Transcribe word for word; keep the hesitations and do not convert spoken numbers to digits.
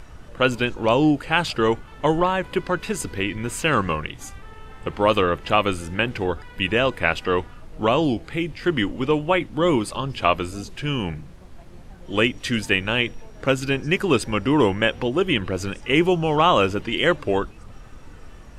President Raul Castro arrived to participate in the ceremonies. The brother of Chávez's mentor, Fidel Castro, Raul paid tribute with a white rose on Chávez's tomb. Late Tuesday night, President Nicolas Maduro met Bolivian President Evo Morales at the airport